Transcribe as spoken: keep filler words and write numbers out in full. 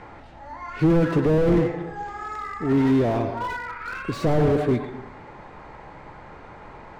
Here today, we uh, decided if we